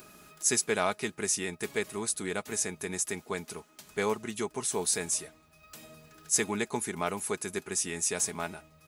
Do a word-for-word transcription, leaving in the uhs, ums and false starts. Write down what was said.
Se esperaba que el presidente Petro estuviera presente en este encuentro, peor brilló por su ausencia. Según le confirmaron fuentes de presidencia a Semana,